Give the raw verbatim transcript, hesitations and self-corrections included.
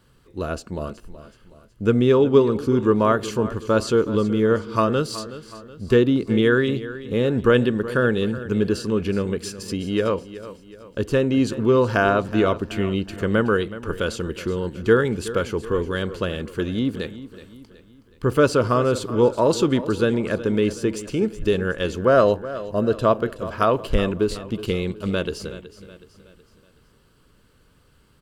last month. The meal will include remarks from Professor Lemire Hannes, Dedi Meiri, and Brendan McKernan, the Medicinal Genomics C E O. Attendees will have the opportunity to commemorate Professor Mechoulam during the special program planned for the evening. Professor Hannes will also be presenting at the May sixteenth dinner as well on the topic of how cannabis became a medicine.